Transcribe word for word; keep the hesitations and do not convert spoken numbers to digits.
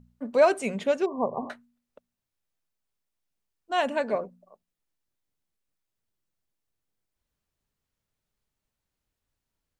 不要警车就好了。那也太搞笑了。